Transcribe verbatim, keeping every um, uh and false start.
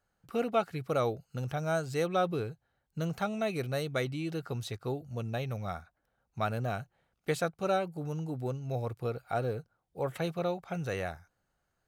फोरबाख्रिफोराव नोंथाङा जेब्लाबो नोंथां नागिरनाय बायदि रोखोमसेखौ मोन्नाय नङा मानोना बेसादफोरा गुबुन गुबुन महरफोर आरो अरथाइफोराव फानजाया।